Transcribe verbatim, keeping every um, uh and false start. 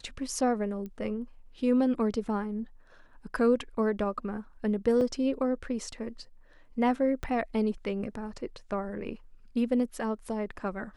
To preserve an old thing, human or divine, a code or a dogma, a nobility or a priesthood, never repair anything about it thoroughly, even its outside cover.